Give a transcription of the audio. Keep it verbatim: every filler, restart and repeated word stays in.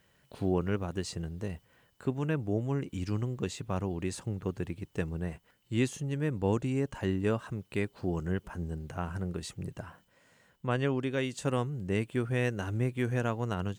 구원을 받으시는데 그분의 몸을 이루는 것이 바로 우리 성도들이기 때문에 예수님의 머리에 달려 함께 구원을 받는다 하는 것입니다. 만일 우리가 이처럼 내 교회, 남의 교회라고 나누지